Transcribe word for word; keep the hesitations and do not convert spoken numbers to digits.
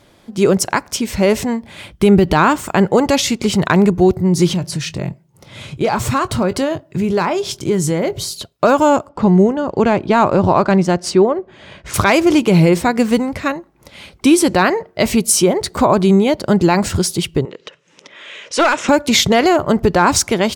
die uns aktiv helfen, den Bedarf an unterschiedlichen Angeboten sicherzustellen. Ihr erfahrt heute, wie leicht ihr selbst, eure Kommune oder ja, eure Organisation freiwillige Helfer gewinnen kann, diese dann effizient, koordiniert und langfristig bindet. So erfolgt die schnelle und bedarfsgerechte